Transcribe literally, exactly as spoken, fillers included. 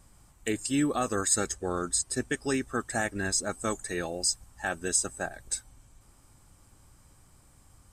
A few other such words, typically protagonists of folk tales, have this effect.